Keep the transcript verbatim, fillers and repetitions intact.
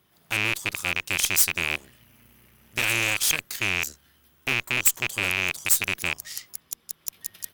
un autre drame caché se déroule. Derrière chaque crise, une course contre la montre se déclenche.